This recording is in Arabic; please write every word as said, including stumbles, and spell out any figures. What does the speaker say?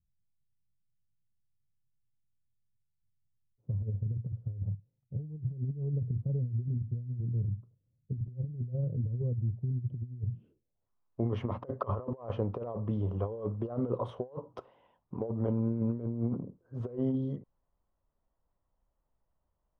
صحيح، إجابتك صحيحة. عموما خليني أقول لك الفرق ما بين البيانو والأورج. البيانو ده اللي هو بيكون كبير ومش محتاج كهرباء عشان تلعب بيه، اللي هو بيعمل أصوات م- من من زي